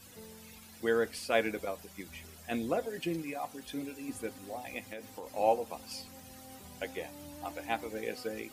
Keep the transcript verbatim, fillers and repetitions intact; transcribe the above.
We're excited about the future and leveraging the opportunities that lie ahead for all of us. Again, on behalf of A S A,